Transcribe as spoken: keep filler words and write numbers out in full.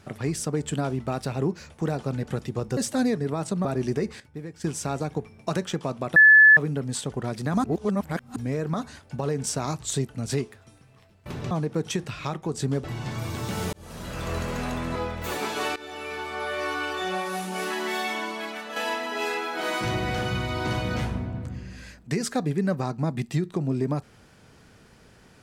भई सबै चुनावी बाचाहरू पूरा गर्ने प्रतिबद्ध। स्थानीय निर्वाचनमा बारी लिँदै विवेकशील साझाको अध्यक्ष पदबाट रविन्द्र मिश्रको राजीनामा, मेयरमा बलेन शाह जित नजिक, अनपेक्षित हारको जिम्मेवारी। देशका विभिन्न भागमा विद्युतको मूल्यमा